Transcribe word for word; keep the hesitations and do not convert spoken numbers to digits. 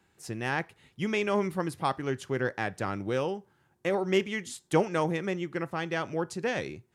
Sinak. You may know him from his popular Twitter at Don Will, or maybe you just don't know him and you're going to find out more today.